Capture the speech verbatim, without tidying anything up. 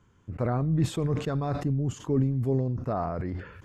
Entrambi sono chiamati muscoli involontari.